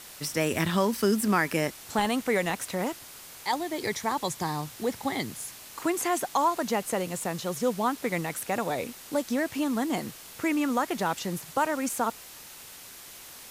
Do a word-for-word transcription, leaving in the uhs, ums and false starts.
Thursday at Whole Foods Market. Planning for your next trip? Elevate your travel style with Quince. Quince has all the jet-setting essentials you'll want for your next getaway, like European linen, premium luggage options, buttery soft